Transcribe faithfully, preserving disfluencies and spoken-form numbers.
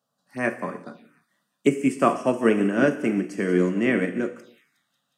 hair fibre. If you start hovering an earthing material near it, look,